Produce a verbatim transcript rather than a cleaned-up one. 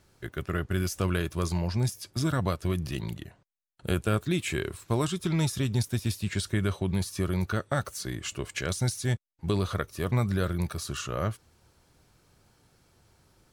которая предоставляет возможность зарабатывать деньги. Это отличие в положительной среднестатистической доходности рынка акций, что в частности было характерно для рынка США